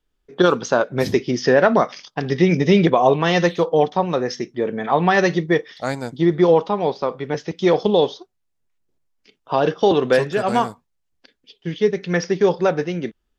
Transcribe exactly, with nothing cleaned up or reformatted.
Destekliyorum mesela mesleki hisseler ama hani dediğin, dediğin gibi Almanya'daki ortamla destekliyorum yani. Almanya'da gibi Aynen. gibi bir ortam olsa, bir mesleki okul olsa harika olur Çok bence kötü aynen. ama Türkiye'deki mesleki okullar dediğin gibi.